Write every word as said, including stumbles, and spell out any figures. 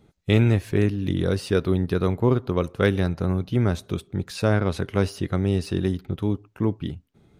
N F L-i asjatundjad on korduvalt väljendanud imestust, miks säärase klassiga mees ei leidnud uut klubi.